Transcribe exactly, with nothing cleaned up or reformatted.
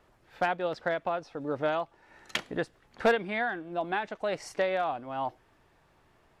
fabulous crab pods from Gravelle. You just put them here and they'll magically stay on. Well,